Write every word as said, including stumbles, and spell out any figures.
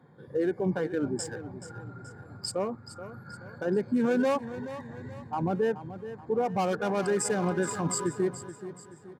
এরকম টাইটেল দিছে। সো তাইলে কি হইলো, আমাদের পুরো বারোটা বাজাইছে আমাদের সংস্কৃতির।